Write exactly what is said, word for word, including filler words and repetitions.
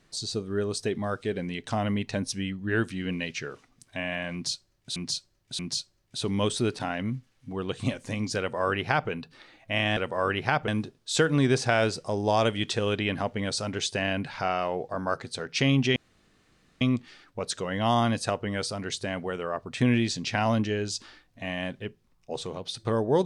of the real estate market and the economy tends to be rear view in nature. And, and, and so most of the time we're looking at things that have already happened and have already happened. Certainly this has a lot of utility in helping us understand how our markets are changing, what's going on. It's helping us understand where there are opportunities and challenges. And it also helps to put our world